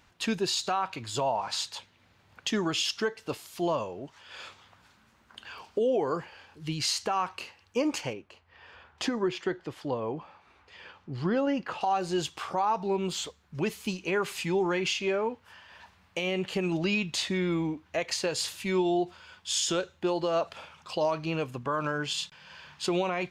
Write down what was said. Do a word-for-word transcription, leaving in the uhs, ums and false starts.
to the stock exhaust to restrict the flow, or the stock intake to restrict the flow, really causes problems with the air-fuel ratio and can lead to excess fuel, soot buildup, clogging of the burners. So when I